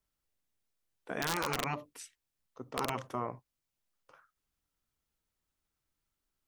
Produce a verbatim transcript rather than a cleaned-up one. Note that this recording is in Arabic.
يعني قربت. كنت قربت اه.